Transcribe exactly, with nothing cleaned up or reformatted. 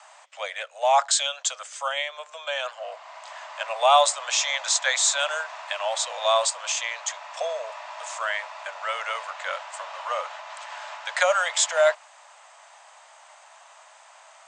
plate. It locks into the frame of the manhole and allows the machine to stay centered and also allows the machine to pull the frame and road overcut from the road. The cutter extract